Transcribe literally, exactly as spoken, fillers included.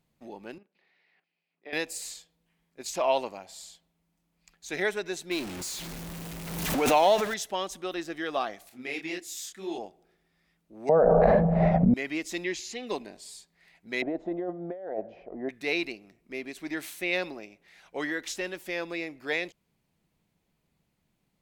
woman. And it's it's to all of us. So here's what this means. With all the responsibilities of your life, maybe it's school, work, maybe it's in your singleness, maybe it's in your marriage or your dating, maybe it's with your family or your extended family and grandchildren.